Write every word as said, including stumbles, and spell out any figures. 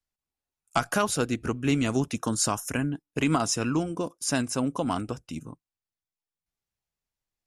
A causa dei problemi avuti con Suffren rimase a lungo senza un comando attivo.